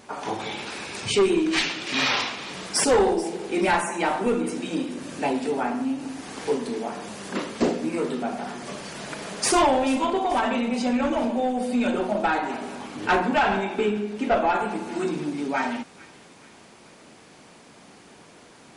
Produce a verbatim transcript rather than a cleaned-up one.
ṣe so èmi àti àbúrò mi ti bí yẹn láìjọ wà ní ọ̀dọ̀ wa ní ọ̀dọ̀ bàbá so nǹkan tó kọ̀ wá bí ẹni pé ṣe ni ọlọ́run kó fihàn lọ́kàn balẹ̀ àdúrà mi ni pé kí bàbá wa tètè kúrò nínú ilé wa yẹn.